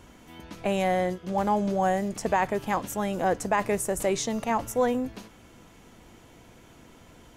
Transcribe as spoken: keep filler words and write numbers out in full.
and one-on-one tobacco counseling, uh, tobacco cessation counseling.